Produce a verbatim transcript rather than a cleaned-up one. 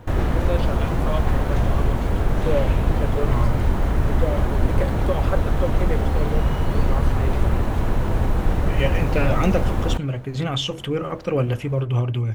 يعني انت عندك في القسم مركزين على السوفت وير اكتر ولا في برضه هاردوير؟